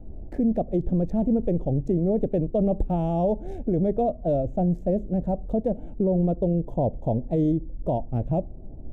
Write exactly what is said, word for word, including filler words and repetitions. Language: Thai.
ขึ้นกับไอ้ธรรมชาติที่มันเป็นของจริงไม่ว่าจะเป็นต้นมะพร้าวหรือไม่ก็เอ่อซันเซ็ตนะครับเขาจะลงมาตรงขอบของไอ้เกาะอะครับ